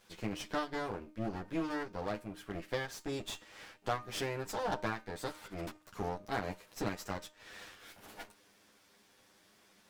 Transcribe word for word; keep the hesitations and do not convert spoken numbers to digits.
The King of Chicago and Bueller Bueller, The Life Moves Pretty Fast speech, Doctor Shane, it's all back there, so that's I mean, cool. I like it. It's a nice touch.